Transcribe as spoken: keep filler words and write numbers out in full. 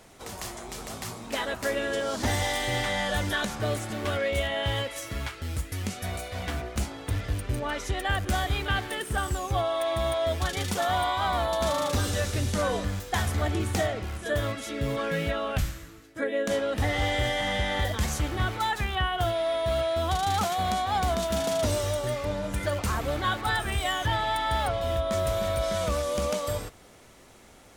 Got a pretty little head, I'm not supposed to worry yet. Why should I bloody my fist on the wall when it's all under control? That's what he said, so don't you worry your pretty little head. I should not worry at all, so I will not worry at all.